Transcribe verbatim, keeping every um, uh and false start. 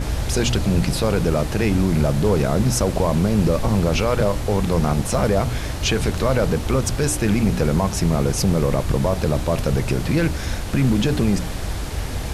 Pedepsește cu închisoare de la trei luni la doi ani sau cu amendă angajarea, ordonanțarea și efectuarea de plăți peste limitele maxime ale sumelor aprobate la partea de cheltuieli prin bugetul